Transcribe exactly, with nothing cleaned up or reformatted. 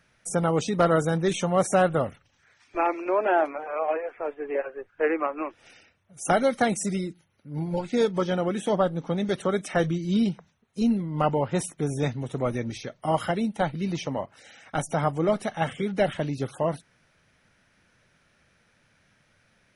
نباشید برازنده شما سردار. ممنونم آقای ساجدی عزیز، خیلی ممنون. سردار تنگسیری، موقعی که با جناب عالی صحبت میکنیم به طور طبیعی این مباحث به ذهن متبادر میشه. آخرین تحلیل شما از تحولات اخیر در خلیج فارس